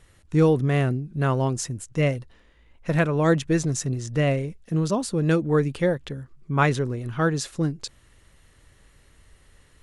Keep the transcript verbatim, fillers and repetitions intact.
The old man, now long since dead, had had a large business in his day and was also a noteworthy character, miserly and hard as flint.